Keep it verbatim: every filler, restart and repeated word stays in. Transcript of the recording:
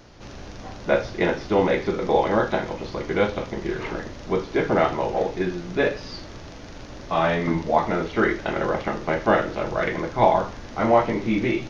That's, and it still makes it a glowing rectangle, just like your desktop computer screen. What's different on mobile is this. I'm walking down the street, I'm in a restaurant with my friends, I'm riding in the car, I'm watching T V.